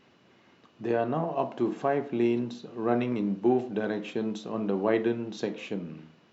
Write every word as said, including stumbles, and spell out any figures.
there are now up to five lanes running in both directions on the widened section